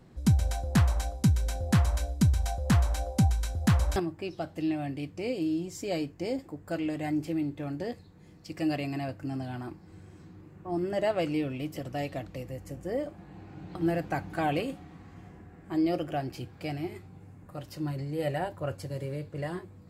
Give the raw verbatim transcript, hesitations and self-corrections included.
നമുക്ക് ഈ പത്തിലിന് വേണ്ടിയിട്ട് ഈസി ആയിട്ട് കുക്കറിൽ ഒരു അഞ്ച് മിനിറ്റ് കൊണ്ട് ചിക്കൻ കറി എങ്ങനെ വെക്കുന്നതെന്ന് കാണാം. ഒന്നര വലിയ ഉള്ളി ചെറുതായി കട്ട് ചെയ്ത് വെച്ചത്, ഒന്നര തക്കാളി, അഞ്ഞൂറ് ഗ്രാം ചിക്കന്, കുറച്ച് മല്ലിയില, കുറച്ച് കറിവേപ്പില,